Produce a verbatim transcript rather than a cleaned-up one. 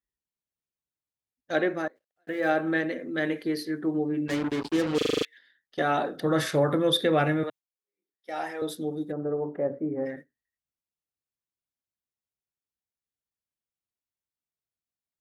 अरे भाई, अरे यार मैंने मैंने केसरी टू मूवी नहीं देखी है। मुझे क्या थोड़ा शॉर्ट में उसके बारे में बता, क्या है उस मूवी के अंदर, वो कैसी है?